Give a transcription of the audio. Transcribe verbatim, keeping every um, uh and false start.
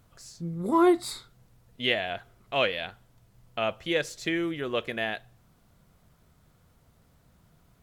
What? Yeah. Oh, yeah. Uh, P S two, you're looking at